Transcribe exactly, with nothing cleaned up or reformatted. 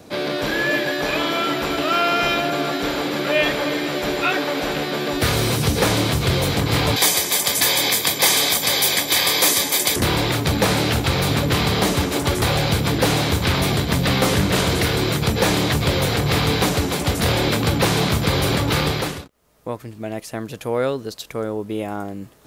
Welcome to my next hammer tutorial. This tutorial will be on